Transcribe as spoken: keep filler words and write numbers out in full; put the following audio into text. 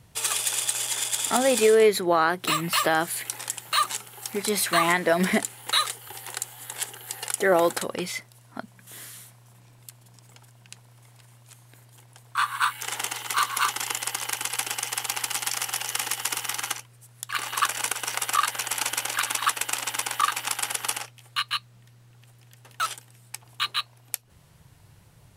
All they do is walk and stuff. They're just random. They're old toys.